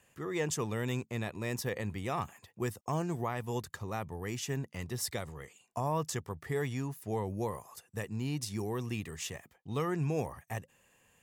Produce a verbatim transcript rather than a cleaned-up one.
Experiential learning in Atlanta and beyond with unrivaled collaboration and discovery, all to prepare you for a world that needs your leadership. Learn more at